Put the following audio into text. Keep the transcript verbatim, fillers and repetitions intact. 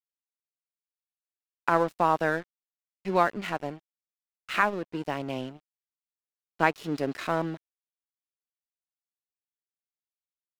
Our Father, who art in heaven, hallowed be thy name. Thy kingdom come.